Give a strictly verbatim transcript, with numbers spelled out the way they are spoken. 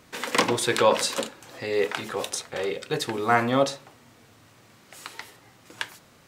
I've also got here, you've got a little lanyard